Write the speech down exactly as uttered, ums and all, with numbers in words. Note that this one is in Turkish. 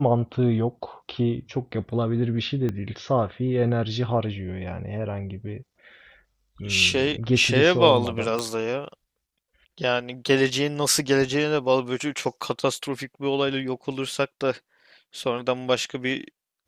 mantığı yok ki çok yapılabilir bir şey de değil. Safi enerji harcıyor yani herhangi bir Şey hmm, getirisi şeye bağlı olmadan. biraz da ya. Yani geleceğin nasıl geleceğine bağlı. Böyle çok katastrofik bir olayla yok olursak da sonradan başka bir